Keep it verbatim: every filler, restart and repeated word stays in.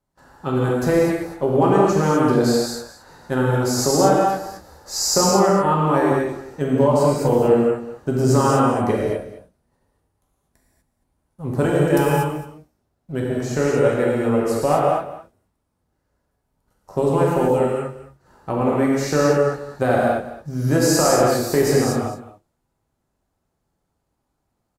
I'm going to take a one inch round disc and I'm going to select somewhere on my embossing folder the design I want to get. I'm putting it down, making sure that I get it in the right spot. Close my folder. I want to make sure that this side is facing up.